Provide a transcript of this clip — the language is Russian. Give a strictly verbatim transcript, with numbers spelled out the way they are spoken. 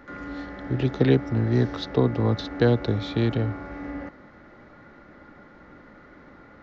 великолепный век сто двадцать пятая серия